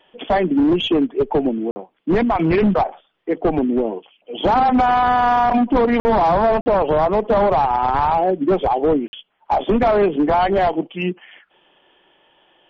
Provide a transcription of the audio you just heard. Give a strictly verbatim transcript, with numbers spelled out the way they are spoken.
find missions a Commonwealth. Nema members a Commonwealth. Zana mtorivo hawanotaura hawanotaura ndezvavo izvi. Hazvingave zvinganya kuti